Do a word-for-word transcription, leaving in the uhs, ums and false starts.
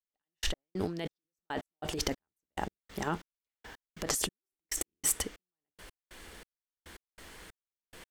anstellen, um nicht jedes Mal als Nordlichter zu werden. Ja? Aber das Lustigste ist,